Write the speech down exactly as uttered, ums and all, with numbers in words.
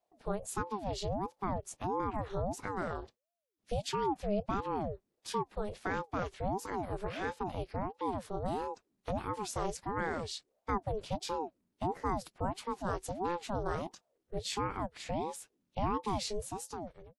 point subdivision with boats and motorhomes allowed. Featuring three bedroom, two point five bathrooms on over half an acre of beautiful land, an oversized garage, open kitchen, enclosed porch with lots of natural light, mature oak trees, irrigation system,